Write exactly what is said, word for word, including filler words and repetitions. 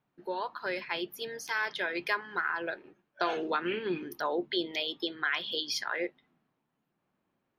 如果佢喺尖沙咀金馬倫道搵唔到便利店買汽水